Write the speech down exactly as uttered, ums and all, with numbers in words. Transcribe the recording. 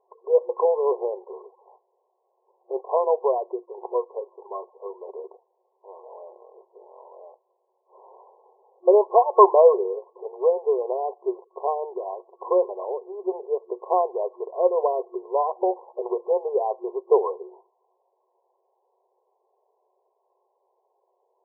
difficult or hindered. Internal brackets and quotation marks omitted. An improper motive can render an actor's conduct criminal even if the conduct would otherwise be lawful and within the actor's authority.